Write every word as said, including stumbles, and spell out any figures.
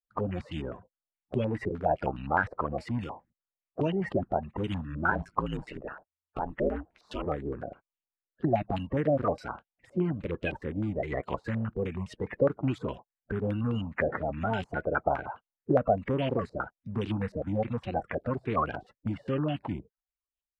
Conocido. ¿Cuál es el gato más conocido? ¿Cuál es la pantera más conocida? ¿Pantera? Solo hay una. La pantera rosa, siempre perseguida y acosada por el inspector Clouseau, pero nunca jamás atrapada. La pantera rosa, de lunes a viernes a las catorce horas, y solo aquí,